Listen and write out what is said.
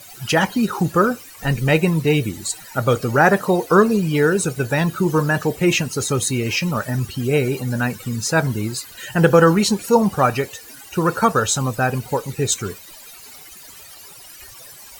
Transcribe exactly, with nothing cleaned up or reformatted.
Jackie Hooper and Megan Davies about the radical early years of the Vancouver Mental Patients Association, or M P A, in the nineteen seventies, and about a recent film project to recover some of that important history.